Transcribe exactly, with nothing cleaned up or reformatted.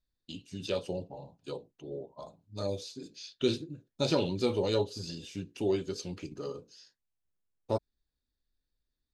以居家装潢比较多啊。那是对，那像我们这种要自己去做一个成品的。